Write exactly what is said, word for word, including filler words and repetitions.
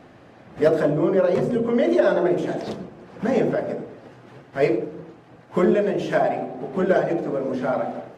يا تخلوني رئيس للكوميديا انا ماني شارك. ما ينفع كده. طيب كلنا نشارك وكلنا نكتب المشاركه.